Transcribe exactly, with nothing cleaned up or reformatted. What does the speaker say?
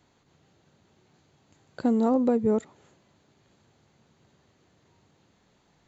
канал бобер